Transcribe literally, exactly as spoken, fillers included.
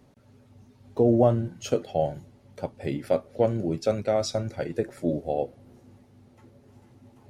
高溫、出汗及疲乏均會增加身體的負荷